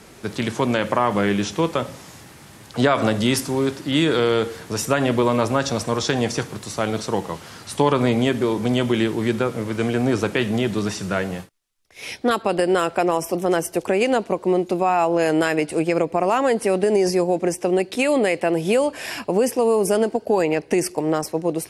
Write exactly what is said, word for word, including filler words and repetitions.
Телефонное право или что-то явно действует, и э, заседание было назначено с нарушением всех процессуальных сроков. Стороны не, был, не были уведомлены за пять дней до заседания. Напади на канал сто дванадцять Україна прокоментували навіть у Європарламенті. Один із його представників, Нейтан Гіл, висловив занепокоєння тиском на свободу слова